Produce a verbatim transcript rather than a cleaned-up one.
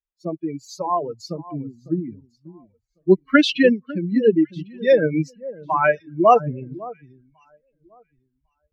something solid, something real. Well, Christian community begins by loving